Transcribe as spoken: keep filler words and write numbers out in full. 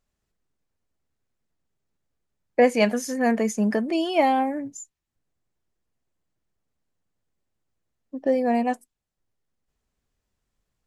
Trescientos sesenta y cinco días. No te digo, nena.